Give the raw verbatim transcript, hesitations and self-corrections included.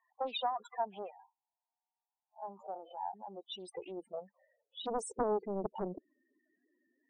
They shan't come here. On Sunday, on the Tuesday evening, she was smoking the pump.